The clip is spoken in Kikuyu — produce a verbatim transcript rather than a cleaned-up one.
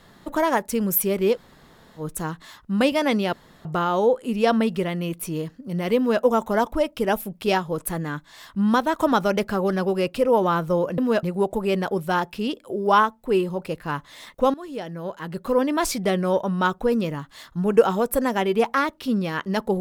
Ũkoraga timu cierĩ ota maiganania bao iria maingĩranĩtie na rĩmwe ũgakora kwĩ kĩrabu kĩa hotana. Mathako mathondekagwo na gũgekĩrwo watho rĩmwe nĩguo kũgĩe na ũthaki wa kwĩhokeka. Kwa mũhiano, angĩkorwo nĩ macindano ma kwenyera, mũndũ ahotanaga rĩrĩa akinya na kũhũra